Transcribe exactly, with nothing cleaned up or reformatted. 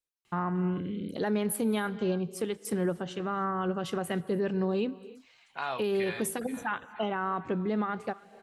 um, la mia insegnante che inizio lezione lo faceva, lo faceva sempre per noi Ah, ok, e questa ok. cosa era problematica